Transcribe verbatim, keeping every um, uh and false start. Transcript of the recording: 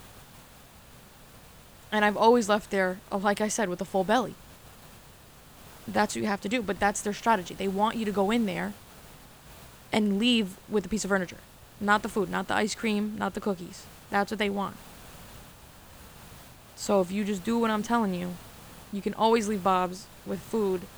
And I've always left there, like I said, with a full belly. That's what you have to do, but that's their strategy. They want you to go in there and leave with a piece of furniture. Not the food, not the ice cream, not the cookies. That's what they want. So if you just do what I'm telling you, you can always leave Bob's with food